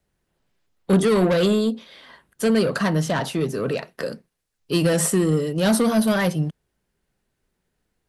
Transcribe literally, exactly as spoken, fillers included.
我觉得我唯一真的有看得下去的只有两个，一个是你要说它算爱情